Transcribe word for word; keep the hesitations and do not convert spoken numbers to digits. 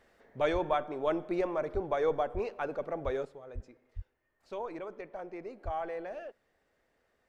Bio botany one PM வரைக்கும் bio botany, அதுக்கப்புறம் பயோசுவாலஜி. So இருபத்தெட்டாம் தேதி காலையில்